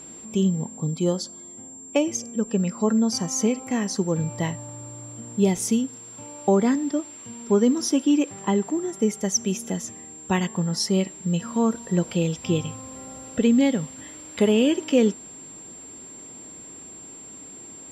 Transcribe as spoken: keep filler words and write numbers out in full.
continuo con Dios es lo que mejor nos acerca a su voluntad. Y así, orando, podemos seguir algunas de estas pistas para conocer mejor lo que Él quiere. Primero, creer que Él